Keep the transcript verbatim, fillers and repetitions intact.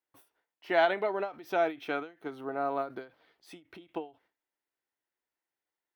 chatting, but we're not beside each other because we're not allowed to see people